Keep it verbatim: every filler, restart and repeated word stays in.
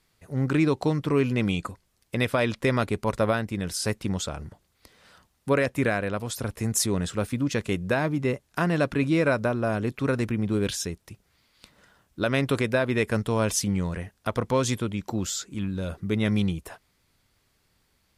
un grido contro il nemico, e ne fa il tema che porta avanti nel settimo salmo. Vorrei attirare la vostra attenzione sulla fiducia che Davide ha nella preghiera dalla lettura dei primi due versetti. Lamento che Davide cantò al Signore a proposito di Cus, il Beniaminita.